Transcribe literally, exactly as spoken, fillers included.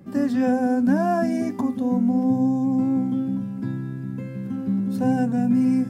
手じゃないことも相模